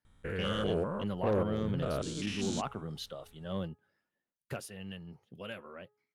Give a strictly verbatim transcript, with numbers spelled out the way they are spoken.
in the locker room, and it's the usual locker room stuff, you know, and cussing and whatever, right?